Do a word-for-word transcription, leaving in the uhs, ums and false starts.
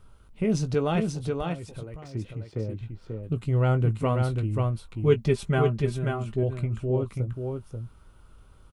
Here's a delightful, Here's a delightful surprise, Alexei, she, Alexei said, she said, looking around at Vronsky, who had dismounted, dismounted walking, towards, walking them. towards them.